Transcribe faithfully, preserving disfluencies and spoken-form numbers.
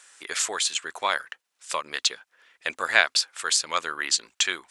if force is required, thought Mitya, and perhaps for some other reason, too.